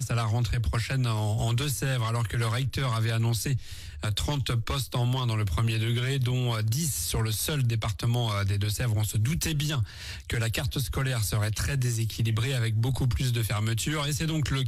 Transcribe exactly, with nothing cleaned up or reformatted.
à la rentrée prochaine en, en Deux-Sèvres, alors que le recteur avait annoncé trente postes en moins dans le premier degré, dont dix sur le seul département des Deux-Sèvres. On se doutait bien que la carte scolaire serait très déséquilibrée avec beaucoup plus de fermetures, et c'est donc le